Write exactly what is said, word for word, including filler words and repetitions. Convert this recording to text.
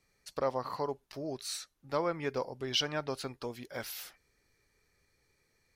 W sprawach chorób płuc dałem je do obejrzenia docentowi F.